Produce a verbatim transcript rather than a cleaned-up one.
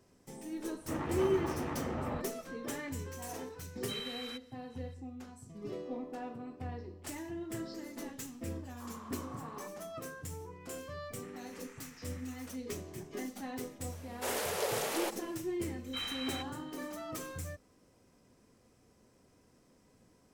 Se você diz, você vai ligar. Chega de fazer fumaça, me contar vantagem. Quero ver chegar junto pra me matar. Vontade de sentir mais direito, apertar o copiar e fazendo suar.